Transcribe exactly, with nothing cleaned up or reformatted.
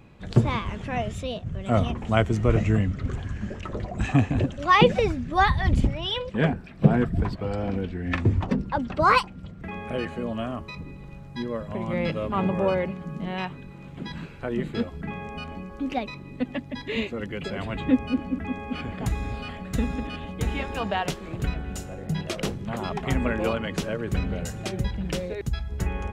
What's that? I'm trying to see it, but I oh, can't. Life is but a dream. Life is but a dream? Yeah, life is but a dream. A butt? How do you feel now? You are Pretty on great. the board. On the board, yeah. How do you feel? Good. Is that a good sandwich? You can't feel bad if you're eating peanut butter and jelly. Nah, peanut butter and jelly makes everything better. Everything great.